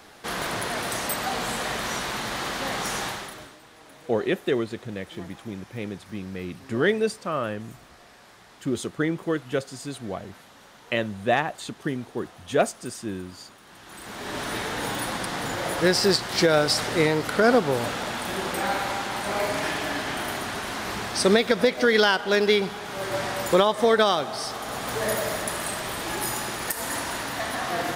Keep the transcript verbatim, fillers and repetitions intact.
Or if there was a connection between the payments being made during this time to a Supreme Court justice's wife and that Supreme Court justice's. This is just incredible. So make a victory lap, Lindy, with all four dogs.